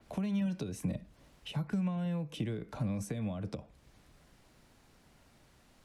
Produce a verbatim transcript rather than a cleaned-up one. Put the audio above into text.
これによるとですね、ひゃくまんえんを切る可能性もあると。